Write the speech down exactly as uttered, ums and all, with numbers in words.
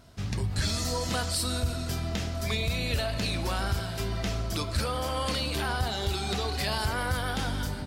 僕を待つ未来はどこにあるのか